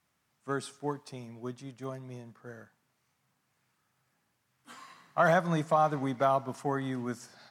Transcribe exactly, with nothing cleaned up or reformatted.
verse fourteen. Would you join me in prayer? Our Heavenly Father, we bow before you with